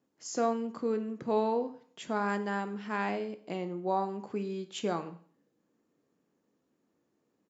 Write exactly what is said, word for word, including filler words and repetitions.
Song Koon Poh, Chua Nam Hai and Wong Kwei Cheong